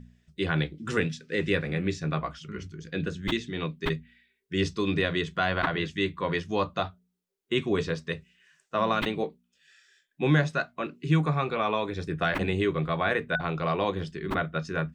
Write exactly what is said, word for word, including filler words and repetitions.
ihan niin kuin Grinch, ei tietenkään missään tapauksessa pystyisi. Entäs viisi minuuttia, viisi tuntia, viisi päivää, viisi viikkoa, viisi vuotta, ikuisesti. Tavallaan niin kuin, mun mielestä on hiukan hankalaa loogisesti, tai ei niin hiukankaan, vaan erittäin hankalaa loogisesti ymmärtää sitä, että